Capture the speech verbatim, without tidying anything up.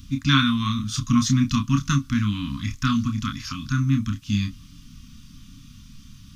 Y claro, sus conocimientos aportan, pero está un poquito alejado también, porque